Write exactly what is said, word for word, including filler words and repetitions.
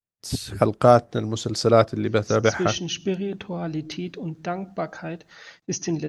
حلقات المسلسلات اللي بتابعها. Zwischen Spiritualität und Dankbarkeit ist in